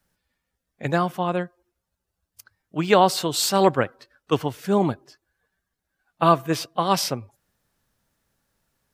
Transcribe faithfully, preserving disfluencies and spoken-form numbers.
And now, Father, we also celebrate the fulfillment of this awesome